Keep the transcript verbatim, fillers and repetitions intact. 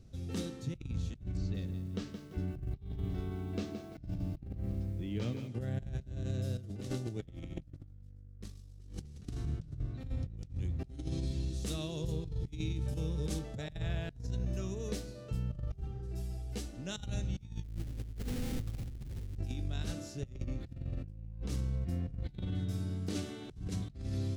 invitation set. The young bride will wait. When the groom saw people passing notes, not unusual, he might say.